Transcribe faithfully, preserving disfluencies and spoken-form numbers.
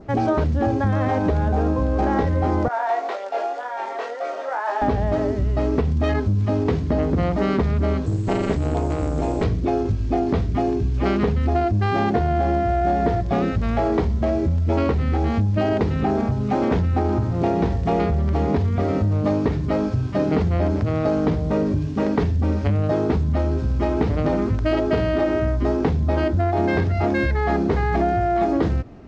And so tonight, while the moonlight is bright, when the time is right.